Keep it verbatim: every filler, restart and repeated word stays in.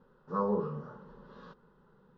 заложено